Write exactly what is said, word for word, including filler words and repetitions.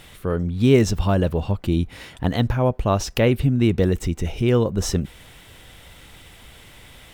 from years of high-level hockey, and Empower Plus gave him the ability to heal the symptoms